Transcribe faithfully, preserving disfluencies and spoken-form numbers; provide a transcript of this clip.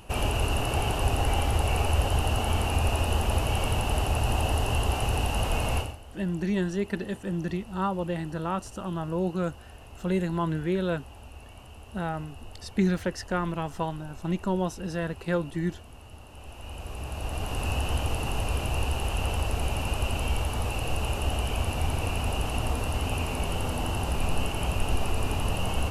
F M drie en zeker de F M drie A, wat eigenlijk de laatste analoge, volledig manuele um, spiegelreflexcamera van, uh, van Nikon was, is eigenlijk heel duur.